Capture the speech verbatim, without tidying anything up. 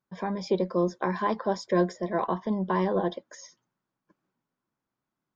Pharmaceuticals are high-cost drugs that are often biologics.